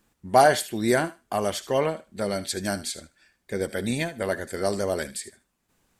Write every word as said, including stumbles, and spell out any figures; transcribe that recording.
Va estudiar a l'Escola de l'Ensenyança, que depenia de la catedral de València.